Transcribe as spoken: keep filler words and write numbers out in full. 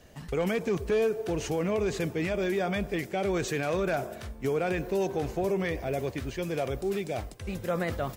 ¿Promete usted, por su honor, desempeñar debidamente el cargo de senadora y obrar en todo conforme a la Constitución de la República? Sí, prometo.